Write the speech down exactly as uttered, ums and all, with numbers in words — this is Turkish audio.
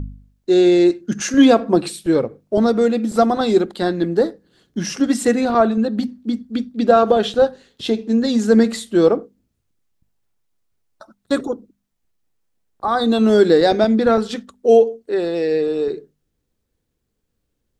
e, üçlü yapmak istiyorum. Ona böyle bir zaman ayırıp kendimde üçlü bir seri halinde bit bit bit bir daha başla şeklinde izlemek istiyorum. Tek o, aynen öyle. Yani ben birazcık o e,